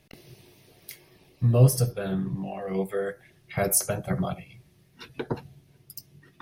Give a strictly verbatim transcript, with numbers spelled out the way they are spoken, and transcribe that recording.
Most of them, moreover, had spent their money.